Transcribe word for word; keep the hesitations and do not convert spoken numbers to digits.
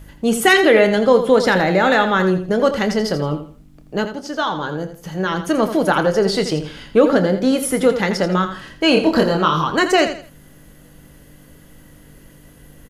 你三个人能够坐下来聊聊吗？你能够谈成什么？那不知道嘛？那那这么复杂的这个事情，有可能第一次就谈成吗？那也不可能嘛，哈。那在